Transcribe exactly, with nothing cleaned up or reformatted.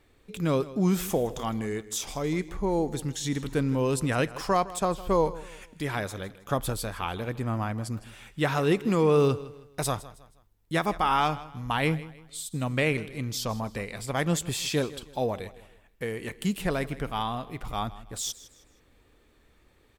ikke noget udfordrende tøj på, hvis man skal sige det på den måde. Sådan, jeg havde ikke crop tops på. Det har jeg så ikke. Crop tops har aldrig rigtig med mig. Men sådan, jeg havde ikke noget... Altså, jeg var bare mig normalt en sommerdag. Altså, der var ikke noget specielt over det. Jeg gik heller ikke i paraden. I paraden. Jeg